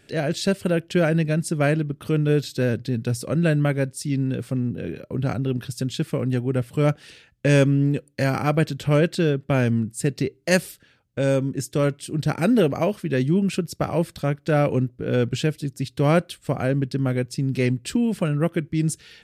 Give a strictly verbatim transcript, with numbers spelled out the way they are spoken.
er als Chefredakteur eine ganze Weile begründet, der, der, das Online-Magazin von äh, unter anderem Christian Schiffer und Jagoda Fröhr. Ähm, er arbeitet heute beim Z D F, ähm, ist dort unter anderem auch wieder Jugendschutzbeauftragter und äh, beschäftigt sich dort vor allem mit dem Magazin Game zwei von den Rocket Beans.